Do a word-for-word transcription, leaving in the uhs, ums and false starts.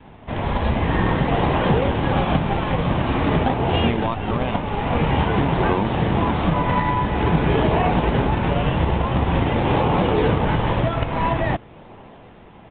And he walked around. Cool.